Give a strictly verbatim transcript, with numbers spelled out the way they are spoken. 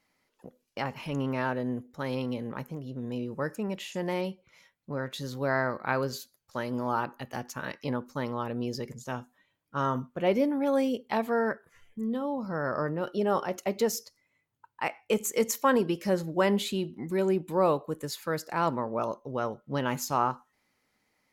at hanging out and playing, and I think even maybe working at Chenet, which is where I was playing a lot at that time, you know, playing a lot of music and stuff. Um, but I didn't really ever know her or know, you know, I, I just, I, it's, it's funny because when she really broke with this first album, or well, well, when I saw